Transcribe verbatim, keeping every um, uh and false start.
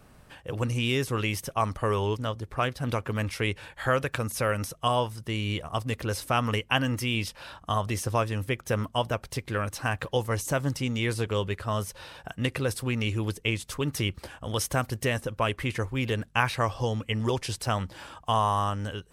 when he is released on parole. Now, the Primetime documentary heard the concerns of the of Nicola's family and indeed of the surviving victim of that particular attack over seventeen years ago, because Nicola Sweeney, who was aged twenty, was stabbed to death by Peter Whelan at her home in Rochestown on